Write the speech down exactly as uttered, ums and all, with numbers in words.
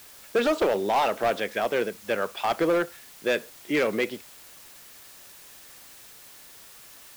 There's also a lot of projects out there that, that are popular that, you know, make you